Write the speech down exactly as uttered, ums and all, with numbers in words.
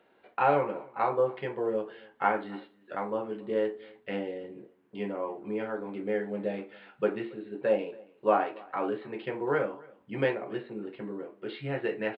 I don't know. I love Kim Burrell. I just I love her to death, and you know, me and her gonna get married one day. But this is the thing. Like I listen to Kim Burrell. You may not listen to Kim Burrell, but she has that